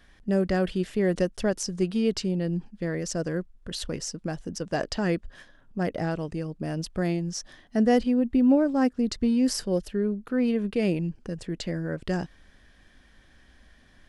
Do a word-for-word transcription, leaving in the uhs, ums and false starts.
No doubt he feared that threats of the guillotine and various other persuasive methods of that type might addle the old man's brains, and that he would be more likely to be useful through greed of gain than through terror of death.